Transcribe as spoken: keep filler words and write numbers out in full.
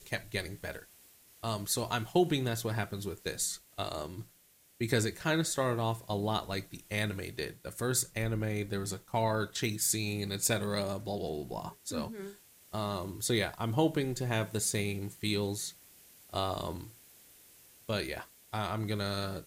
kept getting better. Um, so I'm hoping that's what happens with this. Um, because it kind of started off a lot like the anime did. The first anime, there was a car chase scene, et cetera, blah, blah, blah, blah. So, mm-hmm. um, so yeah, I'm hoping to have the same feels. Um, but yeah, I- I'm gonna